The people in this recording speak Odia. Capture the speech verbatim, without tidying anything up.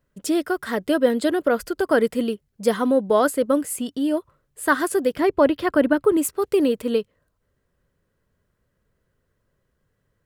ନିଜେ ଏକ ଖାଦ୍ୟ ବ୍ୟଞ୍ଜନ ପ୍ରସ୍ତୁତ କରିଥିଲି, ଯାହା ମୋ ବସ୍ ଏବଂ ସିଇଓ ସାହସ ଦେଖାଇ ପରୀକ୍ଷା କରିବାକୁ ନିଷ୍ପତ୍ତି ନେଇଥିଲେ।